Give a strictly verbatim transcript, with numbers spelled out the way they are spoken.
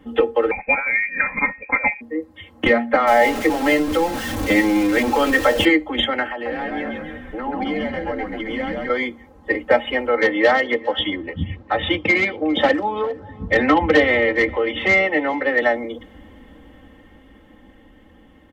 por que hasta este momento en Rincón de Pacheco y zonas aledañas no hubiera la conectividad que hoy se está haciendo realidad y es posible. Así que un saludo en nombre de Codicen, en nombre de la administración